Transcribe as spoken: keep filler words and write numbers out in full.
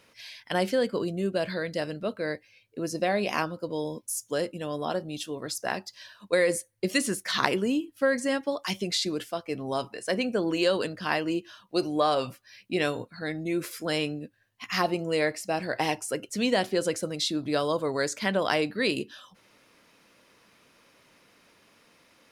And I feel like what we knew about her and Devin Booker, it was a very amicable split, you know, a lot of mutual respect. Whereas if this is Kylie, for example, I think she would fucking love this. I think the Leo and Kylie would love, you know, her new fling, having lyrics about her ex. Like, to me, that feels like something she would be all over. Whereas Kendall, I agree.